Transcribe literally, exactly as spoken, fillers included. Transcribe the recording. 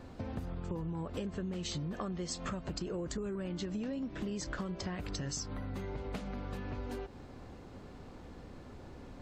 For more information on this property or to arrange a viewing, please contact us.